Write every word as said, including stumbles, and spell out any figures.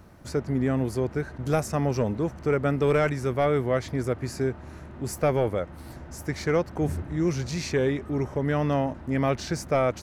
set milionów złotych dla samorządów, które będą realizowały właśnie zapisy ustawowe. Z tych środków już dzisiaj uruchomiono niemal trzysta